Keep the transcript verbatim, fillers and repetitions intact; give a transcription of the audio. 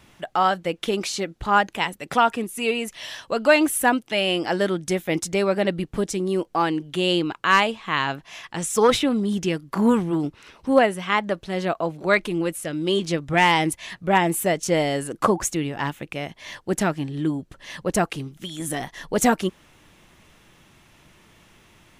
of the Kingship Podcast, the Clocking series. We're going something a little different. Today we're going to be putting you on game. I have a social media guru who has had the pleasure of working with some major brands, brands such as Coke Studio Africa. We're talking Loop. We're talking Visa. We're talking